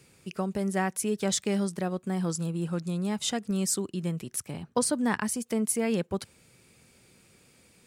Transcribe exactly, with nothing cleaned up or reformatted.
Kompenzácie ťažkého zdravotného znevýhodnenia však nie sú identické. Osobná asistencia je pod